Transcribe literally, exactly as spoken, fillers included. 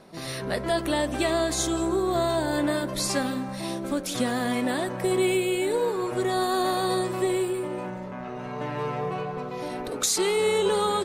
Με τα κλαδιά σου άναψα φωτιά ένα κρύο βράδυ. Το ξύλο